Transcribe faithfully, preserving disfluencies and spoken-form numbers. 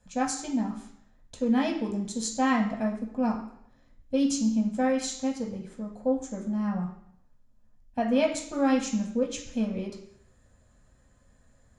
just enough to enable them to stand over Gluck, beating him very steadily for a quarter of an hour, at the expiration of which period